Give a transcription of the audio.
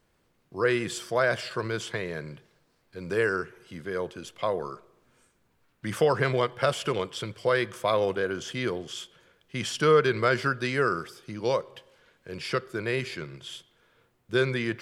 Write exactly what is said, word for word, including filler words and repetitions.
Rays flashed from his hand, and there he veiled his power. Before him went pestilence, and plague followed at his heels. He stood and measured the earth. He looked and shook the nations. Then the